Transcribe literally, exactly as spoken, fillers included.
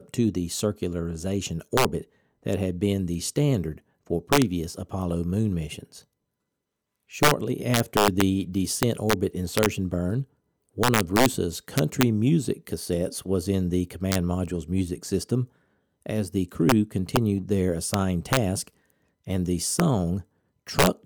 to the circularization orbit that had been the standard for previous Apollo moon missions. Shortly after the descent orbit insertion burn, one of Roosa's country music cassettes was in the command module's music system as the crew continued their assigned task, and the song Truck